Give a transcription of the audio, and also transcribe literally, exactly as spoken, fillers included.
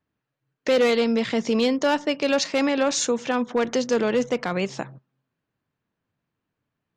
Pero el envejecimiento hace que los gemelos sufran fuertes dolores de cabeza.